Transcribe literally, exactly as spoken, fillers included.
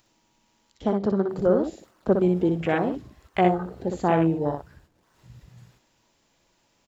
Cantonment Close, Pemimpin Drive, and Pesari Walk.